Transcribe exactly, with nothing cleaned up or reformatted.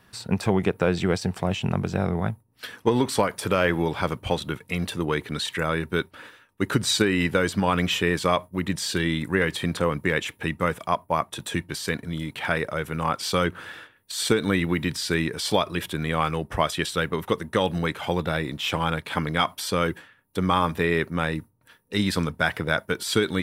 until we get those U S inflation numbers out of the way. Well, it looks like today we'll have a positive end to the week in Australia, but we could see those mining shares up. We did see Rio Tinto and B H P both up by up to two percent in the U K overnight. So certainly we did see a slight lift in the iron ore price yesterday, but we've got the Golden Week holiday in China coming up. So demand there may ease on the back of that, but certainly